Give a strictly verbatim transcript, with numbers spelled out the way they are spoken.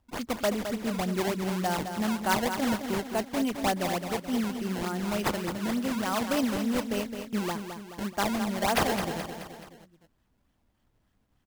ಪರಿಸ್ಥಿತಿ ಬಂದಿರೋದ್ರಿಂದ ನಮ್ಮ ಕಾರ್ಯಕ್ರಮಕ್ಕೆ ಕಟ್ಟುನಿಟ್ಟಾದ ರದ್ದತಿ ನೀತಿನ ಅನ್ವಯಿಸಲು ನಮಗೆ ಯಾವುದೇ ನ್ಯೂನ್ಯತೆ ಇಲ್ಲ ಅಂತ ನಾವು ನಿರಾಸರಾಗಿದೆ.